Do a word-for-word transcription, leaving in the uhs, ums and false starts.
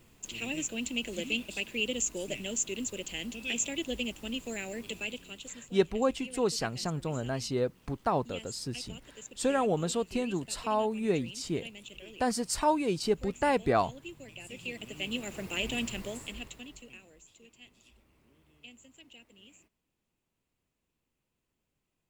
How I was going to make a living if I created a school that no students would attend. I started living a twenty-four hour divided consciousness. 也不会去做想象中的那些不道德的事情。虽然我们说天主超越一切，但是超越一切不代表。